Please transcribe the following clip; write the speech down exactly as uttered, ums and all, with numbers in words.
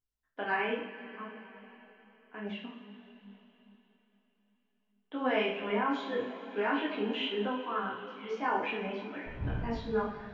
本来啊啊，你说。对，主要是主要是平时的话，其实下午是没什么人的，但是呢，